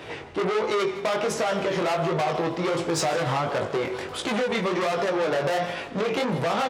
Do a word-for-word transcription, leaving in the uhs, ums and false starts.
कि वो एक पाकिस्तान के खिलाफ जो बात होती है उस पर सारे हाँ करते हैं, उसकी जो भी वजूहत है वो अलग है, लेकिन वहां